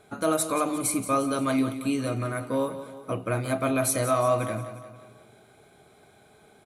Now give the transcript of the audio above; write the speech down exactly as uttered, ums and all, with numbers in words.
de l'Escola Municipal de Mallorquí de Manacor el premià per la seva obra.